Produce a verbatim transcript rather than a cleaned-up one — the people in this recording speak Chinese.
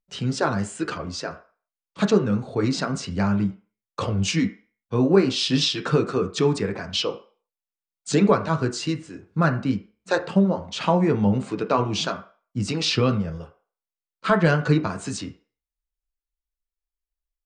停下来思考一下，他就能回想起压力、恐惧和未时时刻刻纠结的感受。尽管他和妻子曼蒂在通往超越蒙福的道路上已经十二年了，他仍然可以把自己